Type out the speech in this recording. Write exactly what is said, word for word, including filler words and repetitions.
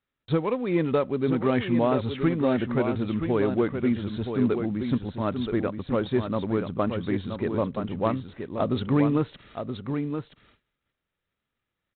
So what have we ended up with immigration-wise? A streamlined accredited employer work visa system that will be simplified to speed up the process. In other words, a bunch of visas get lumped into one. Uh, there's a green list. Uh, there's a green list.